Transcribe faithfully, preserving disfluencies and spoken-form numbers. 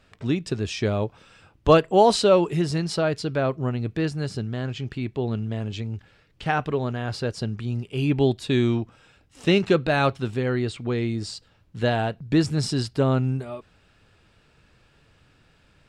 lead to the show, but also his insights about running a business and managing people and managing capital and assets and being able to think about the various ways that business is done. Uh,